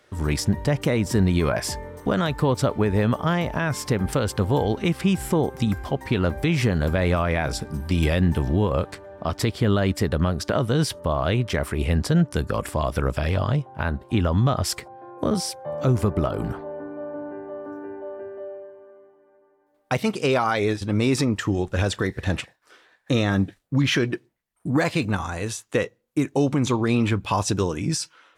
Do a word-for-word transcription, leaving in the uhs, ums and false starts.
of recent decades in the U S. When I caught up with him, I asked him first of all if he thought the popular vision of A I as the end of work, articulated amongst others by Geoffrey Hinton, the godfather of A I, and Elon Musk, was overblown. I think A I is an amazing tool that has great potential, and we should recognize that it opens a range of possibilities